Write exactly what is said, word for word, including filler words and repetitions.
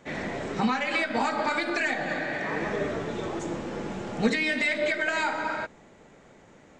हमारे लिए बहुत पवित्र है। मुझे ये देख के बड़ा